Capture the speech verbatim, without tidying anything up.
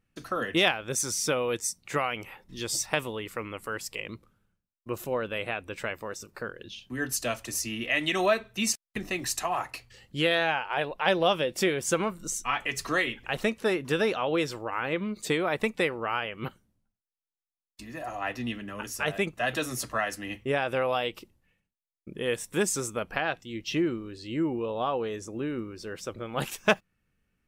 the courage. Yeah, this is so it's drawing just heavily from the first game before they had the Triforce of Courage. Weird stuff to see. And you know what? These fucking things talk. Yeah, I I love it too. Some of this, uh, it's great. I think they do they always rhyme too? I think they rhyme. Do they? Oh, I didn't even notice that. I think that doesn't surprise me. Yeah, they're like, if this is the path you choose, you will always lose, or something like that.